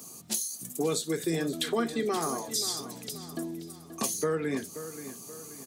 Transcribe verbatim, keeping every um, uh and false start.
was within twenty miles of Berlin.